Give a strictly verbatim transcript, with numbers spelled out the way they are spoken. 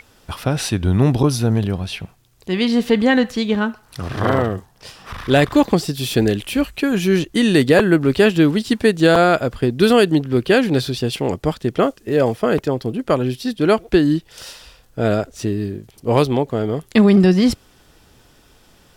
Face et de nombreuses améliorations. T'as vu, j'ai fait bien le tigre. Hein. Ah. La Cour constitutionnelle turque juge illégal le blocage de Wikipédia. Après deux ans et demi de blocage, une association a porté plainte et a enfin été entendue par la justice de leur pays. Voilà, c'est heureusement quand même. Hein. Et Windows dix